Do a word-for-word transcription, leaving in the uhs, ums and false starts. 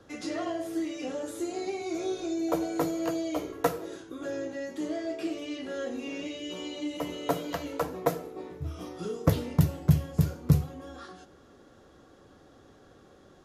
जैसी हंसी मैंने देखी नहीं, रुकेगा क्या ज़माना।